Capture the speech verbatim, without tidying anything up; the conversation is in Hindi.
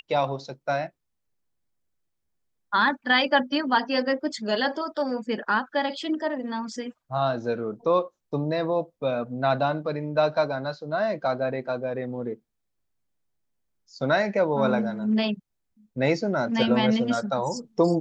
क्या हो सकता है? हाँ ट्राई करती हूँ, बाकी अगर कुछ गलत हो तो वो फिर आप करेक्शन कर देना उसे। हाँ जरूर। तो तुमने वो प- नादान परिंदा का गाना सुना है, कागारे कागारे मोरे? सुना है क्या वो वाला गाना? हम्म, नहीं। नहीं सुना? नहीं चलो मैं मैंने नहीं सुनाता सुना। हूँ। तुम